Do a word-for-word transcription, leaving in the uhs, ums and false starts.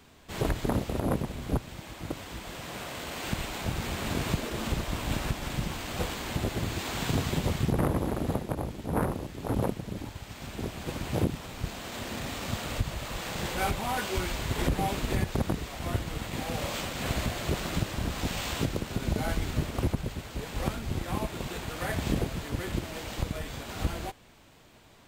That hardwood, we call it density, the hardwood floor in the dining room. It runs the opposite direction of the original installation. And I want